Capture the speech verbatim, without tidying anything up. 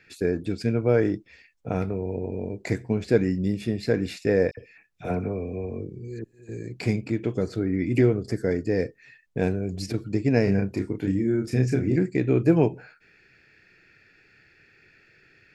して、女性の場合、あの、結婚したり妊娠したりして、あの、研究とかそういう医療の世界で、あの、持続できないなんていうことを言う先生もいるけど、でも、